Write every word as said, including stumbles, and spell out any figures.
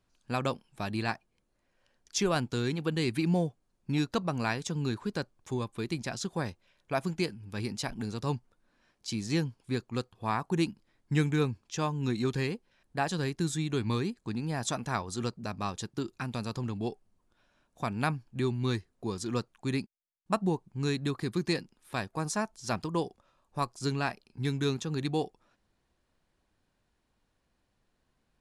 lao động và đi lại. Chưa bàn tới những vấn đề vĩ mô như cấp bằng lái cho người khuyết tật phù hợp với tình trạng sức khỏe, loại phương tiện và hiện trạng đường giao thông. Chỉ riêng việc luật hóa quy định nhường đường cho người yếu thế đã cho thấy tư duy đổi mới của những nhà soạn thảo dự luật đảm bảo trật tự an toàn giao thông đường bộ. Khoản năm điều mười của dự luật quy định bắt buộc người điều khiển phương tiện phải quan sát giảm tốc độ hoặc dừng lại nhường đường cho người đi bộ